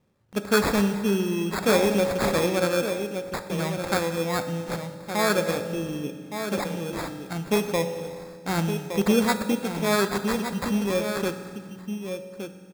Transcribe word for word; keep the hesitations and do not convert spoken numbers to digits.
the person who sold, let's just say, whatever, you know, however we want, and, you know, part of it, the person who is unfaithful, um, they do have to be prepared to continue to